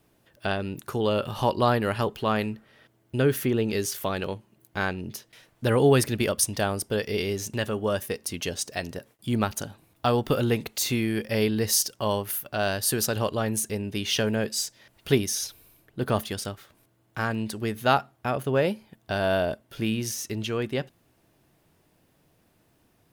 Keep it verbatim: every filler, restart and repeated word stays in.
um, call a hotline or a helpline. No feeling is final, and there are always going to be ups and downs, but it is never worth it to just end it. You matter. I will put a link to a list of uh, suicide hotlines in the show notes. Please, look after yourself. And with that out of the way, uh, please enjoy the episode.